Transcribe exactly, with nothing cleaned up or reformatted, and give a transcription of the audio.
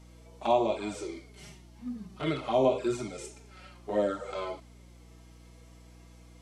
Allahism. I'm an Allahismist, where um,